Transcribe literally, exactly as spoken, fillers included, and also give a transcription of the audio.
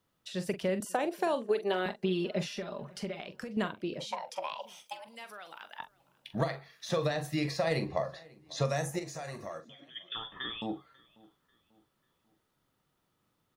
Just a kid. Seinfeld would not be a show today. Could not be a show today. They would never allow that. Right. So that's the exciting part. So that's the exciting part.